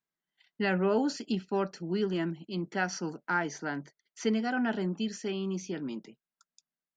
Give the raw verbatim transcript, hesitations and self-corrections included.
La Rose y Fort William en Castle Island se negaron a rendirse inicialmente.